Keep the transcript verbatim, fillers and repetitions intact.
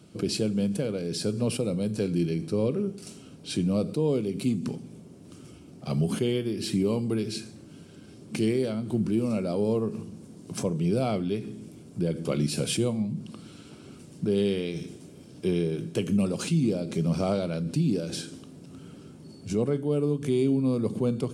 Especialmente agradecer no solamente al director, sino a todo el equipo, a mujeres y hombres que han cumplido una labor formidable de actualización, de eh, tecnología que nos da garantías. Yo recuerdo que uno de los cuentos